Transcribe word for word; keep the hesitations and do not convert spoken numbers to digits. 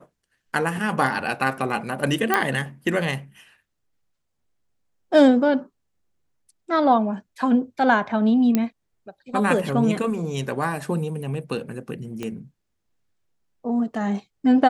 อันละห้าบาทอะตามตลาดนัดอันนี้ก็ได้นะคิดว่าไงเออก็น่าลองว่ะแถวตลาดแถวนี้มีไหมแบบที่เขาเปิตลาดแถดช่วงเนี้ยวนี้ก็มีแต่ว่าช่วงนี้มันยังไม่เปิดมันจะเปิดเย็นโอ้ยตายงั้นแปล